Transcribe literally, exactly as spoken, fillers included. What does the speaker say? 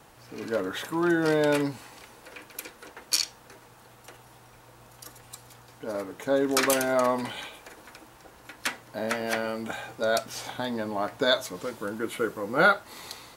So we got our screw in, got a cable down, and that's hanging like that, so I think we're in good shape on that.